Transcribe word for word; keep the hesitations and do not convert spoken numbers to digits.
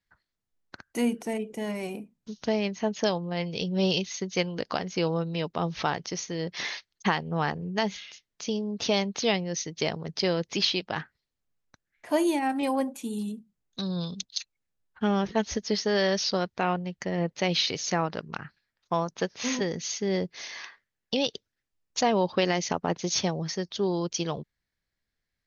对对对，对，上次我们因为时间的关系，我们没有办法就是谈完。那今天既然有时间，我们就继续吧。可以啊，没有问题。嗯嗯，上次就是说到那个在学校的嘛，哦，这嗯次是因为在我回来小巴之前，我是住吉隆，